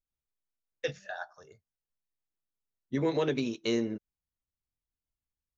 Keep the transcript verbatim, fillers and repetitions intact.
Exactly. You wouldn't want to be in